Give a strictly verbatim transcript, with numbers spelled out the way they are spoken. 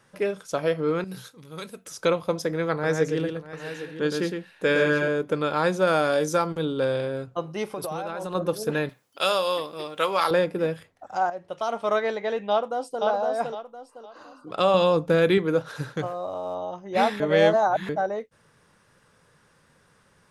كده صحيح، بما ان بما ان التذكرة بخمسة جنيه، فانا عايز اجيلك. ماشي. ت... تن... عايز عايز اعمل آه، تنظيف اسمه ايه ده، ودعامه عايز انضف وبرفيوم. سناني. اه اه اه روق عليا كده يا اخي. آه، انت تعرف الراجل اللي جالي النهارده اصلا؟ لا. اه اه تقريبا ده. اه يا عم، مية انا قعدت مية. عليك.